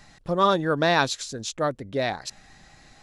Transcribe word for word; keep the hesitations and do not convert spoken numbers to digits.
Put on your masks and start the gas.